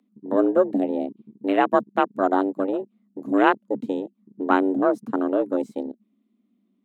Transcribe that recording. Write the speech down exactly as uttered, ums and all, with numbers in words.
বন্দুকধাৰীয়ে নিৰাপত্তা প্ৰদান কৰি ঘোঁৰাত উঠি বান্ধৰ স্থানলৈ গৈছিল।